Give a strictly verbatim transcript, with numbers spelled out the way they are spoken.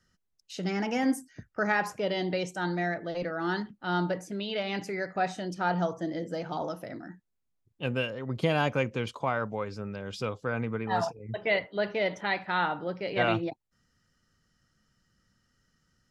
shenanigans, perhaps get in based on merit later on. Um, but to me, to answer your question, Todd Helton is a Hall of Famer. And the, we can't act like there's choir boys in there. So for anybody no, listening, look at look at Ty Cobb. Look at yeah. I mean, yeah.